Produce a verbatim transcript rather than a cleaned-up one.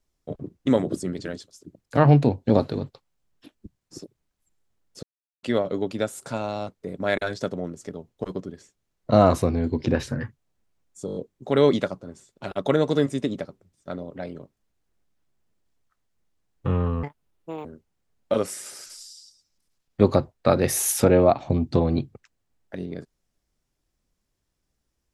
今も普通にめっちゃ ライン します。あ、本当よかったよかった。そう。その時は動き出すかーって前 ライン したと思うんですけど、こういうことです。ああ、そうね、動き出したね。そう。これを言いたかったんです。あ、これのことについて言いたかったんです。あの、ライン を。うん。うん。あざっす。よかったです。それは本当に。ありがとう。